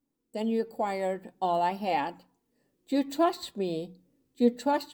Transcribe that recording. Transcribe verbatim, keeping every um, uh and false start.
Then you acquired all I had. Do you trust me? Do you trust